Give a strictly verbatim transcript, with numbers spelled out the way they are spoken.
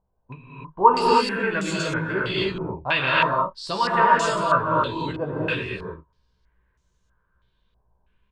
పోలీసుల నుంచి లభించినట్టు ఆయన సమాచార విడుదల చేశారు.